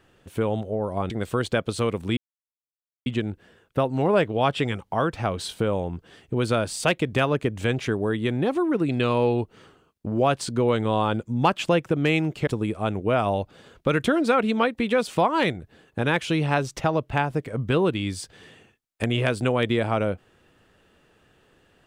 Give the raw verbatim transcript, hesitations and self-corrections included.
film or on the first episode of Legion felt more like watching an art house film. It was a psychedelic adventure where you never really know what's going on, much like the main character unwell, but it turns out he might be just fine and actually has telepathic abilities, and he has no idea how to